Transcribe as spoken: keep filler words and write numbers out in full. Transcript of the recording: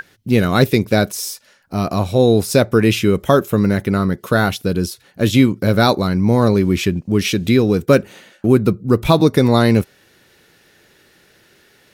you know, I think that's uh, a whole separate issue apart from an economic crash that is, as you have outlined, morally we should we should deal with. But would the Republican line of